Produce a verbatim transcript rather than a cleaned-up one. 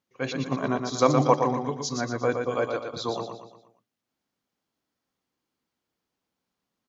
Wir sprechen von einer Zusammenrottung dutzender gewaltbereiter Personen.